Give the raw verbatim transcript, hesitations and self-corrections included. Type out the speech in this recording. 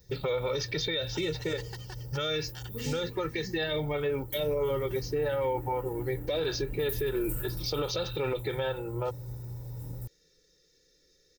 Dijo, es que soy así, es que no es no es porque sea un maleducado o lo que sea, o por mis padres, es que es el, estos son los astros los que me han... Me han...